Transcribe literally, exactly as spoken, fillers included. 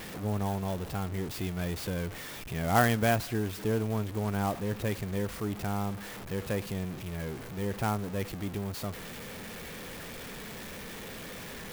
going on all the time here at C M A. So, you know, our ambassadors, they're the ones going out. They're taking their free time. They're taking, you know, their time that they could be doing something